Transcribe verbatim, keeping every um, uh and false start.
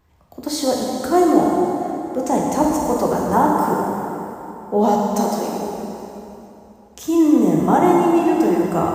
今年は一回も舞台に立つことがなく終わったという、近年稀に見るというか